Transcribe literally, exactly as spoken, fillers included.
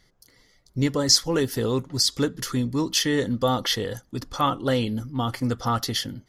Nearby Swallowfield was split between Wiltshire and Berkshire, with Part Lane marking the partition.